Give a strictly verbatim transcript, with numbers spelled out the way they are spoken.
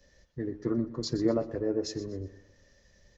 electrónico se dio a la tarea de hacer una